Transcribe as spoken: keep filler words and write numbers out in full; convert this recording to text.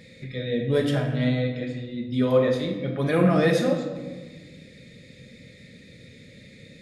que de Bleu de Chanel, que si Dior y así, me pondría uno de esos